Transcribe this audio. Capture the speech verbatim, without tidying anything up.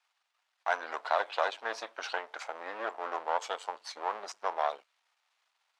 Eine lokal gleichmäßig beschränkte Familie holomorpher Funktionen ist normal.